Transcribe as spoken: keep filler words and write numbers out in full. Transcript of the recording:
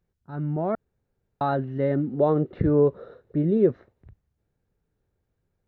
and more of them want to believe.